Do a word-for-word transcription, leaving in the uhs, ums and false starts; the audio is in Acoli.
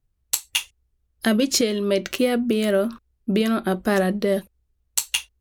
Abicel med ki abiro bino apar adek.